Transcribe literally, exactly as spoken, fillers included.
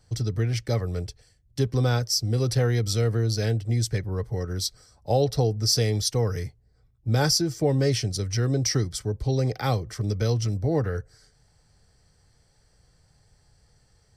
to the British government, diplomats, military observers, and newspaper reporters all told the same story. Massive formations of German troops were pulling out from the Belgian border